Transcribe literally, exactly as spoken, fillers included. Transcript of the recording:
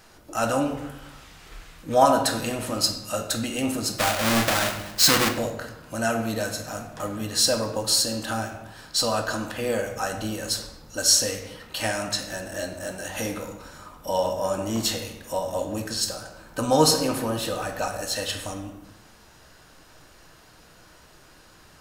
I don't want to influence uh, to be influenced by only by certain book. When I read it, I, I read several books at the same time. So I compare ideas. Let's say Kant and and, and Hegel, or, or Nietzsche, or, or Wittgenstein. The most influential I got is actually from